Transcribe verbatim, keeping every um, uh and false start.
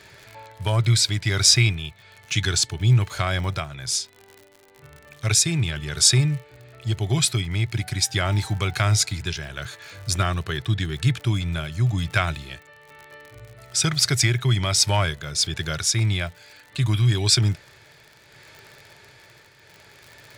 vodil sveti Arsenij, čigar spomin obhajamo danes. Arsenij ali Arsen je pogosto ime pri kristjanih v balkanskih deželah, znano pa je tudi v Egiptu in na jugu Italije. Srbska cerkev ima svojega svetega Arsenija, ki goduje osemindvajset